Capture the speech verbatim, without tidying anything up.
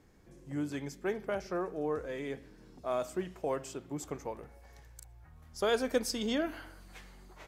using spring pressure or a uh, three-port boost controller. So as you can see here,